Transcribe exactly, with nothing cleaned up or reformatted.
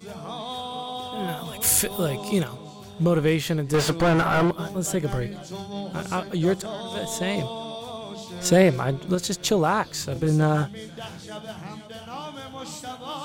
Uh, like, fit, like, you know, motivation and discipline. I'm, let's take a break. I, I, you're t- same. Same. I, let's just chillax. I've been, uh...